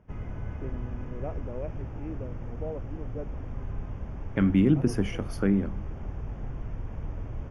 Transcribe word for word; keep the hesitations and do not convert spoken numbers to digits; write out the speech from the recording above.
لكن لا ده واحد ايه، ده الموضوع واخدينه بجد. كان بيلبس الشخصية.